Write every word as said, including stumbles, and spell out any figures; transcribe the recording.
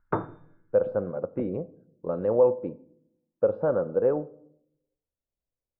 Per Sant Martí, la neu al pi; per Sant Andreu,